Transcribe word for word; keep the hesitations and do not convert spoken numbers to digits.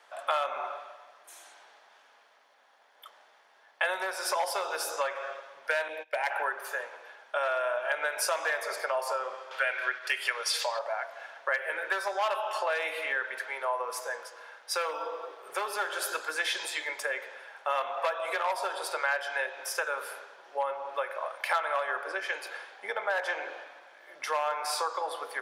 Um, and then there's this also this like bend backward thing. Uh, and then some dancers can also bend ridiculous far back, right? And there's a lot of play here between all those things. So those are just the positions you can take. Um, but you can also just imagine it, instead of one, like uh, counting all your positions, you can imagine drawing circles with your